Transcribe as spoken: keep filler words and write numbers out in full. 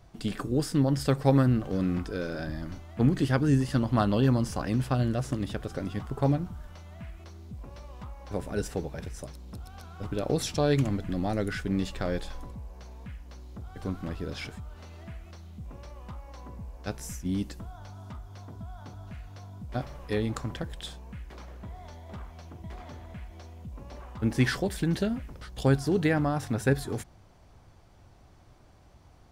die großen Monster kommen und äh, vermutlich haben sie sich dann nochmal neue Monster einfallen lassen und ich habe das gar nicht mitbekommen. Aber auf alles vorbereitet sein. Also wieder aussteigen und mit normaler Geschwindigkeit erkunden wir hier das Schiff. Das sieht... Ja, Alien-Kontakt. Und die Schrotflinte streut so dermaßen, dass selbst auf